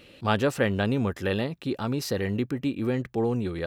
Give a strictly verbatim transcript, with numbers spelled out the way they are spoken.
म्हाज्या फ्रँडांनी म्हटलेलें की आमी सेरेंडेपीटी इव्हँट पळोवन येवया.